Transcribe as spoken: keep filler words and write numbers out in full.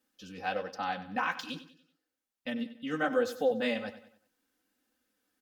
which as we had over time, Naki. And you remember his full name. I